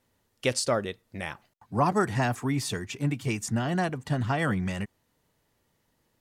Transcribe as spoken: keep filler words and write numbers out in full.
Get started now. Robert Half research indicates nine out of ten hiring managers